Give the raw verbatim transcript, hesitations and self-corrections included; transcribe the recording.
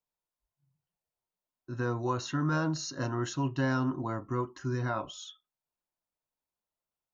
The Wassermans and Russell Down were brought to the house.